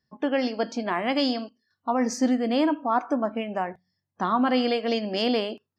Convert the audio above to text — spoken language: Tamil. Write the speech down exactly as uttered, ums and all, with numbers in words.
மொட்டுகள் இவற்றின் அழகையும் அவள் சிறிது நேரம் பார்த்து மகிழ்ந்தாள். தாமரை இலைகளின் மேலே